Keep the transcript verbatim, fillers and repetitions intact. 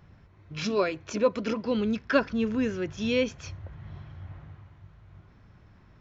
Джой, тебя по-другому никак не вызвать есть